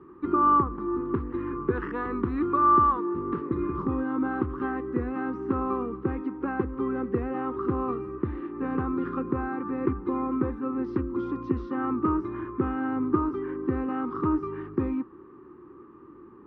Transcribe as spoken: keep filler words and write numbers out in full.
بخندی بام خودم افخد دلم صاف اگه بد بودم دلم خواست دلم میخواد بر بری بام بزا بشه گوش چشم باز من باز دلم خواست